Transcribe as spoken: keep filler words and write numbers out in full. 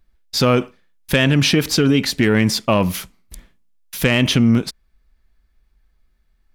So phantom shifts are the experience of phantom